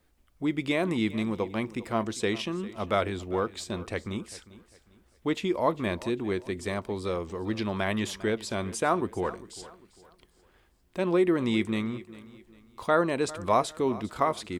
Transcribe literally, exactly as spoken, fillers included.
We began the evening with a lengthy conversation about his works and techniques, which he augmented with examples of original manuscripts and sound recordings. Then later in the evening, clarinetist Vasko Dukovsky